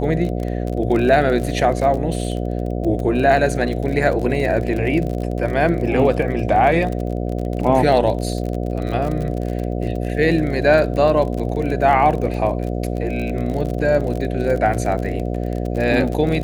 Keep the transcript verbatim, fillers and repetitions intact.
كوميدي، وكلها ما بتزيدش على ساعه ونص، وكلها لازم أن يكون لها اغنيه قبل العيد، تمام، اللي هو تعمل دعايه وفيها رقص، تمام. الفيلم ده ضرب بكل ده عرض الحائط، المده مدته زادت عن ساعتين. آه كوميدي